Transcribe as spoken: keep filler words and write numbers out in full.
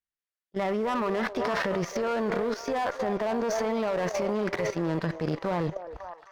La vida monástica floreció en Rusia centrándose en la oración y el crecimiento espiritual.